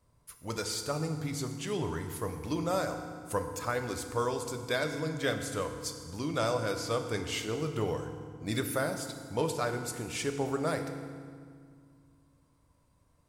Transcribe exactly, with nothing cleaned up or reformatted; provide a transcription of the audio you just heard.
With a stunning piece of jewelry from Blue Nile. From timeless pearls to dazzling gemstones, Blue Nile has something she'll adore. Need it fast? Most items can ship overnight.